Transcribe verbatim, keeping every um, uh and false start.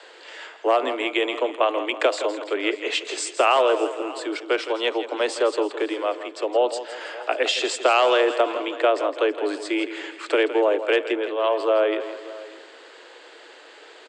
Hlavným hygienikom pánom Mikasom, ktorý je ešte stále vo funkcii, už prešlo niekoľko mesiacov, odkedy má Fico moc a ešte stále je tam Mikas na tej pozícii, v ktorej bola aj predtým. Je to naozaj